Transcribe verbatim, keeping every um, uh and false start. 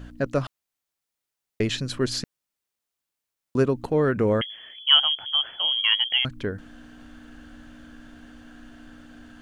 At the patients were seen in a little corridor. Doctor.